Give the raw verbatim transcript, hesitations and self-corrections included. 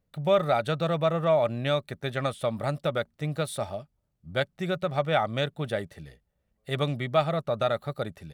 ଆକ୍‌ବର୍ ରାଜଦରବାରର ଅନ୍ୟ କେତେଜଣ ସମ୍ଭ୍ରାନ୍ତ ବ୍ୟକ୍ତିଙ୍କ ସହ ବ୍ୟକ୍ତିଗତ ଭାବେ ଆମେର୍‌କୁ ଯାଇଥିଲେ ଏବଂ ବିବାହର ତଦାରଖ କରିଥିଲେ ।